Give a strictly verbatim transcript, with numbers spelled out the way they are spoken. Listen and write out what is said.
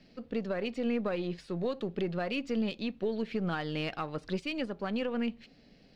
Предварительные бои в субботу, предварительные и полуфинальные, а в воскресенье запланированы